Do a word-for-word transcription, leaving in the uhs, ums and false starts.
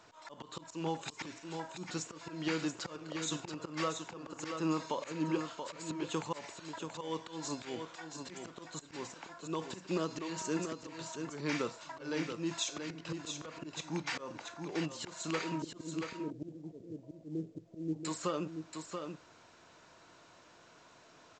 Aber trotzdem hoffe ich, trotzdem hoffe ich, dass nach einem Jahr den Tag abschütteln und dann lag und dann dann vor einem Jahr fragst du mich auch ab, du mich auch Hauer tausend Wo, Autismus, und auf Titten hat die Essenz, hat die Essenz behindert, allein genetisch, allein genetisch, ich werd nicht gut werden, und ich hasse lachen, ich hasse lachen, interessant, interessant.